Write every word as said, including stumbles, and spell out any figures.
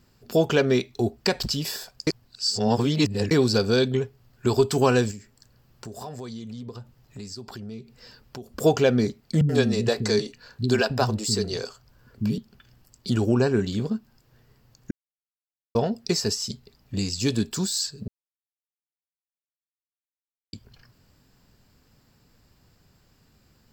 proclamer aux captifs et son envie d'aller aux aveugles le retour à la vue, pour renvoyer libres les opprimés, pour proclamer une année d'accueil de la part du Seigneur. Puis, il roula le livre, le banc et s'assit, les yeux de tous.